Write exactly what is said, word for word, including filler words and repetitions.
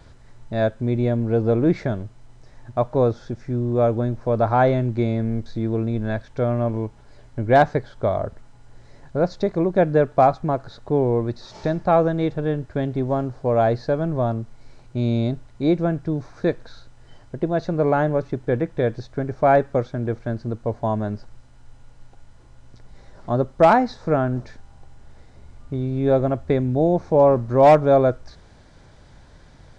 at medium resolution. Of course, if you are going for the high-end games, you will need an external graphics card. Let's take a look at their pass mark score, which is ten thousand eight hundred twenty-one for i seven one and eight one two six. Pretty much on the line what we predicted, is twenty-five percent difference in the performance. On the price front, you are going to pay more for Broadwell at